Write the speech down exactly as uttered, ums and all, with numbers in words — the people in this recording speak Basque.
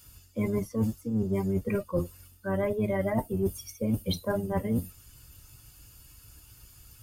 Hemezortzi mila metroko garaierara iritsi zen standarren